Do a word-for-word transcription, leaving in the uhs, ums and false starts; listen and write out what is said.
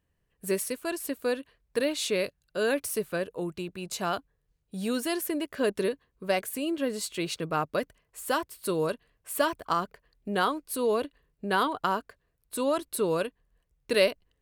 زِ صفر صفر ترٛےٚ شےٚ ٲٹھ صفر او ٹی پی چھا یوزر سٕنٛدِ خٲطرٕ ویکسیٖن رجسٹریشن باپتھ سَتھ ژور سَتھ اکھ نَو ژور نَو اکھ ژور ژور ترٛےٚ۔